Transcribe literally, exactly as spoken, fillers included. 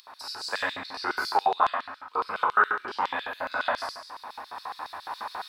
sustained through this whole line, with no break between it and the next.